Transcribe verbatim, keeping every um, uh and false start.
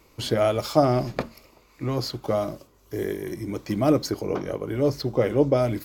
שההלכה לא עסוקה, היא מתאימה לפסיכולוגיה, אבל היא לא עסוקה, היא לא באה